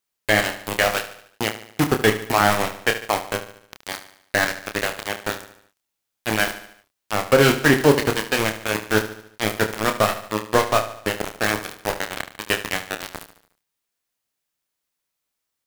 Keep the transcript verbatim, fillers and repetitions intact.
and we got like, you know, super big smile and fist bump it, you know, Spanish, so they got the answer. And then, uh, but it was pretty cool because they're sitting next to the, you know, the robot, the robot, they able to translate for them and get the answer.